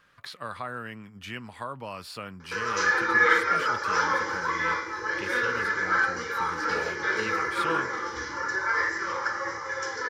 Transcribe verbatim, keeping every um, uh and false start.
are hiring Jim Harbaugh's son, Jay, to coach special teams, apparently, if he doesn't want to work for his dad either. So,